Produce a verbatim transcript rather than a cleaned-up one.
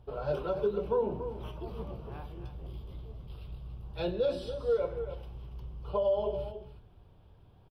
But I had nothing to prove. And this script called